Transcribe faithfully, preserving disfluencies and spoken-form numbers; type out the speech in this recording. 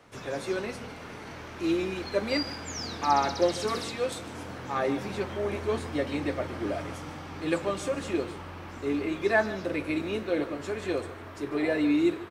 operaciones, y también a consorcios, a edificios públicos y a clientes particulares. En los consorcios, el, el gran requerimiento de los consorcios se podría dividir